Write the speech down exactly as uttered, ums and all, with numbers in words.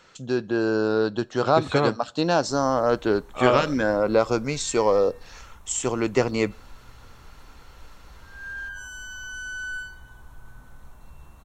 de, de, de C'est Thuram que de ça. Martinez, hein. De- Ah, Thuram euh, l'a remis sur, euh, sur le dernier